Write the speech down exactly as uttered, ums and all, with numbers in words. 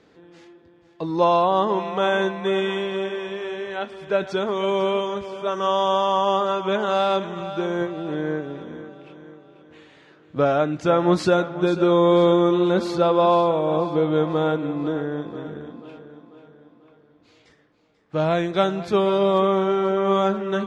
اللهم إني أثبته الثناء بحمدك وأنت مسدد للصواب بمنك فأيقنت أنك